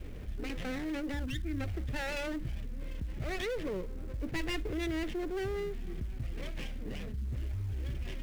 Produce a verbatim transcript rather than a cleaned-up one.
My phone ain't got nothing up to pay. What is it? If I got the international plan?